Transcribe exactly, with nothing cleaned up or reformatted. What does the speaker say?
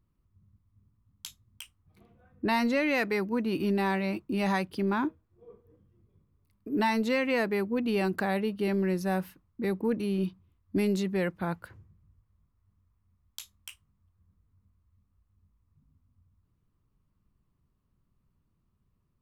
Nigeria ɓe gudi Inare Yahakima. Nigeria ɓe gudi Yankari Game Reserve. Ɓe gudi Minjibir Park.